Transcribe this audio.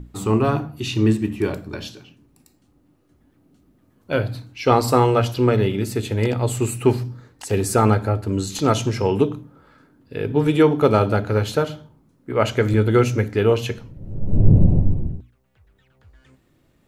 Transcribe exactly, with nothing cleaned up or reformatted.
Sonra işimiz bitiyor arkadaşlar. Evet, şu an sanallaştırma ile ilgili seçeneği Asus TUF serisi anakartımız için açmış olduk. Bu video bu kadardı arkadaşlar. Bir başka videoda görüşmek dileğiyle. Hoşçakalın.